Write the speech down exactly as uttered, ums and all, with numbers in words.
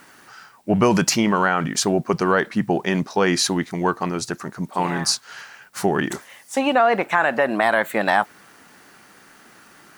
we'll build a team around you. So we'll put the right people in place so we can work on those different components yeah. for you. So, you know, it, it kind of doesn't matter if you're an athlete.